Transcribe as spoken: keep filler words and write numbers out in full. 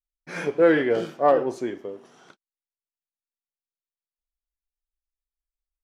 There you go. All right, we'll see you, folks.